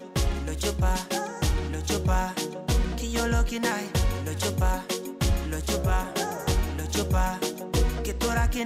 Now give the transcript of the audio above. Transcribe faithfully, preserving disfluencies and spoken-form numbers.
lo chupa, lo chupa. Que yo lo que hay, lo chupa, lo chupa, lo chupa. Que tú ahora que